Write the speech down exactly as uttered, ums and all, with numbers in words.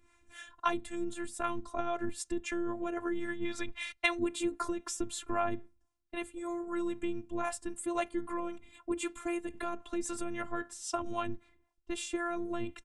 iTunes or SoundCloud or Stitcher or whatever you're using, and would you click subscribe? And if you're really being blessed and feel like you're growing, would you pray that God places on your heart someone to share a link